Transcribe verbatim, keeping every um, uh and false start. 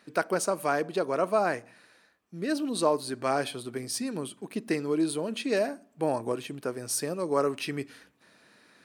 Ele tá com essa vibe de agora vai. Mesmo nos altos e baixos do Ben Simmons, o que tem no horizonte é, bom, agora o time tá vencendo, agora o time